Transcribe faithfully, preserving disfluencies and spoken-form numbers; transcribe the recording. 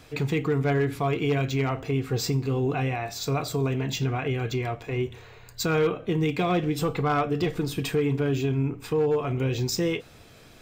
Configure and verify E R G R P for a single A S. So that's all they mention about E R G R P. So in the guide we talk about the difference between version four and version six.